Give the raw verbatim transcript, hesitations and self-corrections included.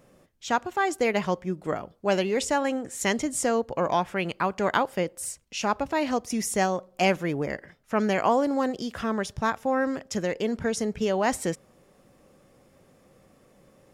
Shopify is there to help you grow. Whether you're selling scented soap or offering outdoor outfits, Shopify helps you sell everywhere. From their all-in-one e-commerce platform to their in-person P O S system.